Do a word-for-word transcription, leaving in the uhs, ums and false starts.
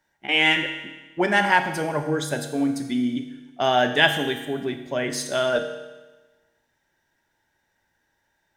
And when that happens, I want a horse that's going to be uh, definitely forwardly placed. Uh,